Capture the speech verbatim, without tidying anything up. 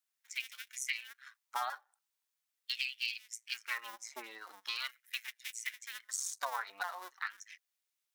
take to look the same, but E A Games is going to give FIFA twenty seventeen a story mode, and